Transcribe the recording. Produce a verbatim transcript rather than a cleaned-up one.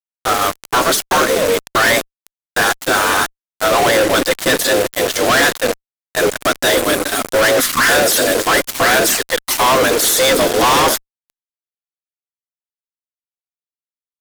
uh, Harvest Party, and we pray that uh, not only would the kids enjoy it, and, and but they would uh, bring friends and invite friends who could come and see the love